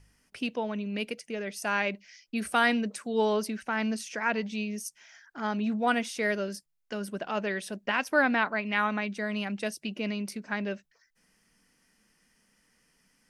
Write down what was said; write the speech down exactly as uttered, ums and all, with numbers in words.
people, when you make it to the other side, you find the tools, you find the strategies, um, you want to share those those with others. So that's where I'm at right now in my journey. I'm just beginning to kind of